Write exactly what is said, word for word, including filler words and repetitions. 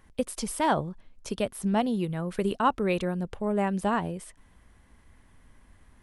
It's to sell, to get some money, you know, for the operator on the poor lamb's eyes.